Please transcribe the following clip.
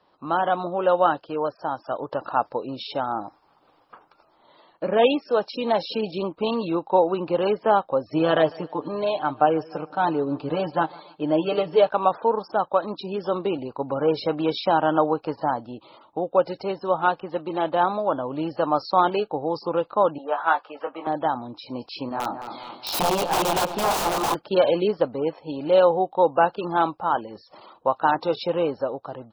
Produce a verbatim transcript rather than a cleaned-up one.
mara muhula wake wa sasa utakapoisha. Rais wa China Xi Jinping yuko Uingereza kwa ziara ya siku nne ambayo serikali ya Uingereza inaielezea kama fursa kwa nchi hizo mbili kuboresha biashara na uwekezaji, huku watetezi wa haki za binadamu wanauliza maswali kuhusu rekodi ya haki za binadamu nchini China. Xi alilakiwa na Malkia Elizabeth hii leo huko Buckingham Palace wakati wa sherehe za ukaribu